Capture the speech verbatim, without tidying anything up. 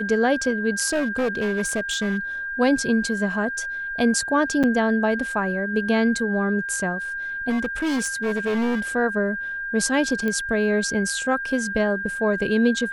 delighted with so good a reception, went into the hut, and squatting down by the fire, began to warm itself, and the priest, with renewed fervor, recited his prayers and struck his bell before the image of